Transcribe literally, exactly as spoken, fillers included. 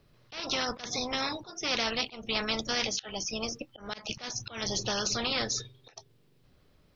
Ello ocasionó un considerable enfriamiento de las relaciones diplomáticas con los Estados Unidos.